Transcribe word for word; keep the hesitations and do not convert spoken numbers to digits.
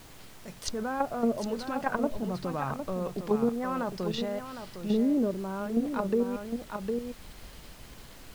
Tak třeba uh, ombudsmanka Anna Sabatová uh, upozornila na to, že není normální, aby, aby